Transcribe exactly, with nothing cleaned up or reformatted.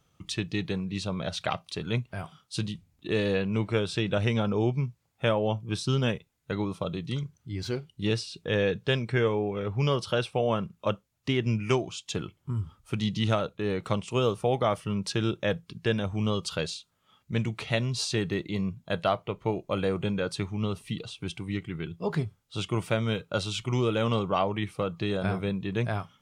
til det, den ligesom er skabt til, ikke? Ja. Så de, øh, nu kan jeg se, der hænger en åben herover ved siden af. Jeg går ud fra, det er din. Yes, sir. Yes. Øh, den kører jo et hundrede og tres foran, og det er den låst til. Mm. Fordi de har øh, konstrueret forgaflen til, at den er et hundrede og tres. Men du kan sætte en adapter på og lave den der til et hundrede og firs, hvis du virkelig vil. Okay. Så skal du fandme, altså så skal du ud og lave noget rowdy, for at det er ja. nødvendigt, ikke? Ja.